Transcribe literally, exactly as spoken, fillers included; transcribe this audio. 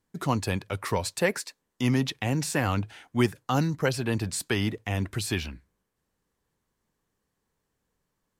content across text, image and sound with unprecedented speed and precision.